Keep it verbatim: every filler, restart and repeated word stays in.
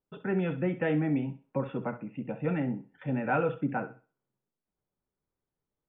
Los premios Daytime Emmy por su participación en General Hospital.